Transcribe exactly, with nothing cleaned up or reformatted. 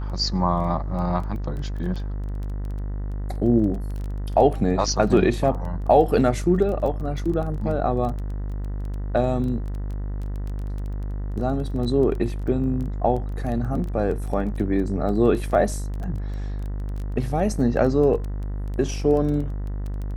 Hast du mal äh, Handball gespielt? Oh, auch nicht. Hast also ich habe auch in der Schule, auch in der Schule Handball, mhm. aber ähm, sagen wir es mal so, ich bin auch kein Handballfreund gewesen. Also ich weiß, ich weiß nicht, also ist schon